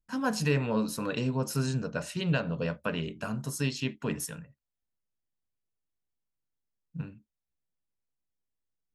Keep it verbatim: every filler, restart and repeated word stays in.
田町でもその英語通じるんだったらフィンランドがやっぱりダントツいちいっぽいですよね。うん。